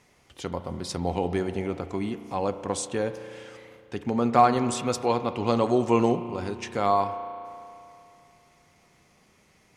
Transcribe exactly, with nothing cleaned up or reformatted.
Třeba tam by se mohl objevit někdo takový, ale prostě teď momentálně musíme spoléhat na tuhle novou vlnu. Lehečka